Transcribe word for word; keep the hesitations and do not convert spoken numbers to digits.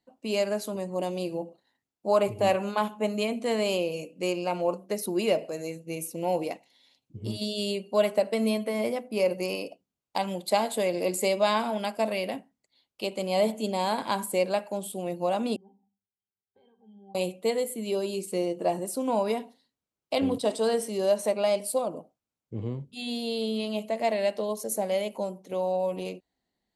pierde a su mejor amigo por Ujú, estar más pendiente de del amor de su vida, pues, de de su novia. ujú, Y por estar pendiente de ella pierde al muchacho. Él él se va a una carrera que tenía destinada a hacerla con su mejor amigo, pero como este decidió irse detrás de su novia, el sí, muchacho decidió de hacerla él solo. ujú, Y en esta carrera todo se sale de control,